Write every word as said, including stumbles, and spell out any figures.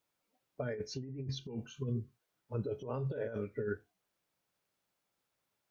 by its leading spokesman and Atlanta editor,